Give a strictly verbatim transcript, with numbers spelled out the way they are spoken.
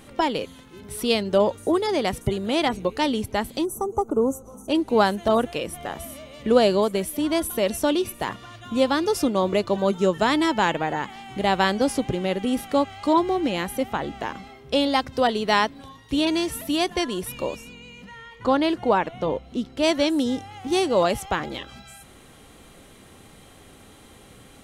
Ballet, siendo una de las primeras vocalistas en Santa Cruz en cuanto a orquestas. Luego decide ser solista, llevando su nombre como Giovanna Bárbara, grabando su primer disco Cómo me hace falta. En la actualidad tiene siete discos. Con el cuarto, ¿Y qué de mí?, llegó a España.